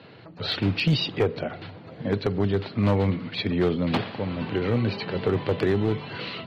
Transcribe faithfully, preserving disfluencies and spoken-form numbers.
Случись это, это будет новым серьезным витком напряженности, который потребует